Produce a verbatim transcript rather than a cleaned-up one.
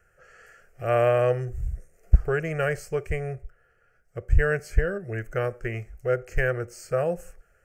Um, pretty nice looking appearance here. We've got the webcam itself.